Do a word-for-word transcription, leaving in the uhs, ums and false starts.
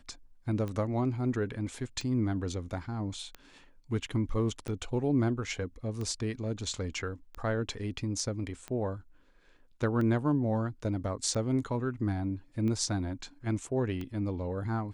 and of the one hundred fifteen members of the House, which composed the total membership of the state legislature prior to eighteen seventy-four, there were never more than about seven colored men in the Senate and forty in the lower house.